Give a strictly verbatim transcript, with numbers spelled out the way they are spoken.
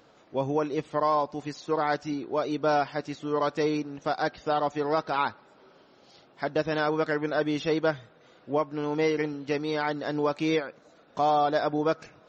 وهو الإفراط في السرعة وإباحة سورتين فأكثر في الركعة. حدثنا أبو بكر بن أبي شيبة وابن نمير جميعا عن وكيع قال أبو بكر